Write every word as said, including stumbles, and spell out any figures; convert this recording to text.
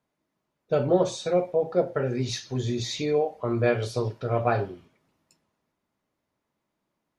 Demostra poca predisposició envers el treball.